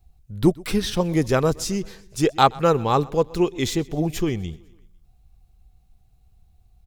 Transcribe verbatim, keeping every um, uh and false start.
দুঃখের সঙ্গে জানাচ্ছি যে আপনার মালপত্র এসে পৌঁছয়নি।